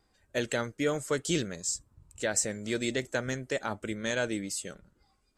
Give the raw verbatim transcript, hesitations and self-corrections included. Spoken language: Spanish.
El campeón fue Quilmes, que ascendió directamente a Primera División.